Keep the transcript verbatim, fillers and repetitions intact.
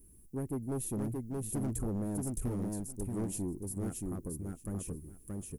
Recognition, recognition given to a man's given to a man's virtue is virtue, not proper, not friendship, friendship.